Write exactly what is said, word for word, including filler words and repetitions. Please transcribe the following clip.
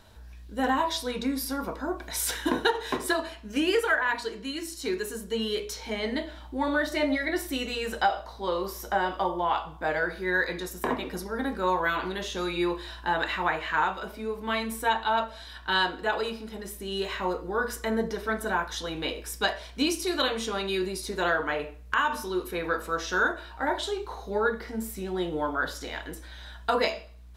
that actually do serve a purpose. So these are actually, these two, this is the tin warmer stand. You're gonna see these up close um, a lot better here in just a second, because we're gonna go around, I'm gonna show you um, how I have a few of mine set up. Um, that way you can kind of see how it works and the difference it actually makes. But these two that I'm showing you, these two that are my absolute favorite for sure, are actually cord concealing warmer stands. Okay.